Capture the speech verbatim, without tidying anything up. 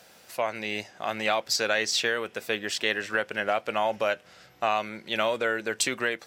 on the on the opposite ice here with the figure skaters ripping it up and all, but um, you know, they're they're two great